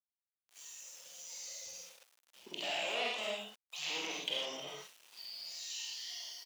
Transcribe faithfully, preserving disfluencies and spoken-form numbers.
Дорога в роддом.